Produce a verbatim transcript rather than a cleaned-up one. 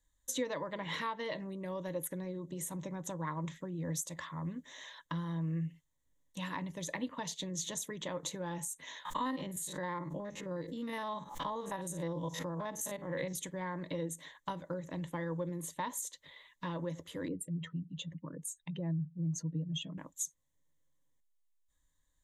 year that we're going to have it, and we know that it's going to be something that's around for years to come. Um, yeah. And if there's any questions, just reach out to us on Instagram or through our email. All of that is available through our website. Our Instagram is Of Earth and Fire Women's Fest, uh, with periods in between each of the words. Again, links will be in the show notes.